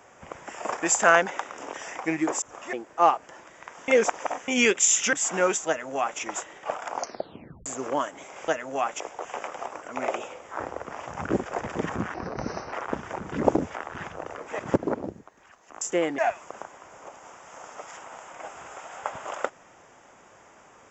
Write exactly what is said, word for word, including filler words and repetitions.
This time, I'm going to do it up. Here's you extreme snow slider watchers. This is the one. Slider watcher. I'm ready. Okay. Stand. Go.